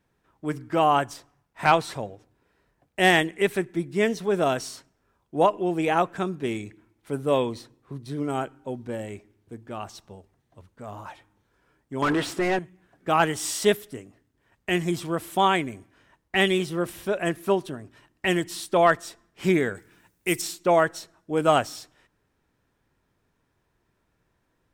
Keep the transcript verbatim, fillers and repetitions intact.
with God's household? And if it begins with us, what will the outcome be for those who do not obey the gospel of God? You understand? God is sifting, and he's refining, and he's ref- and filtering, and it starts here. It starts with us.